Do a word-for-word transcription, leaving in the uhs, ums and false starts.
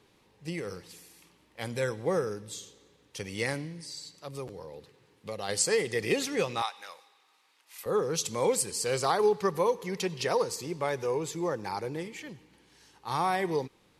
the earth, and their words to the ends of the world. But I say, did Israel not know? First, Moses says, I will provoke you to jealousy by those who are not a nation. I will